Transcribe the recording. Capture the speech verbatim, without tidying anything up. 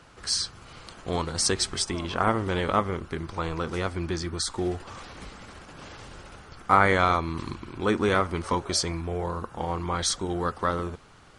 on a six Prestige. I haven't been able, I haven't been playing lately. I've been busy with school. I um lately I've been focusing more on my schoolwork rather than